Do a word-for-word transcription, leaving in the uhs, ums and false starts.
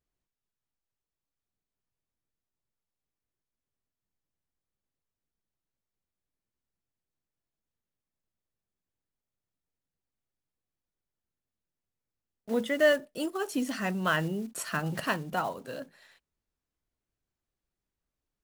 我觉得樱花其实还蛮常看到的。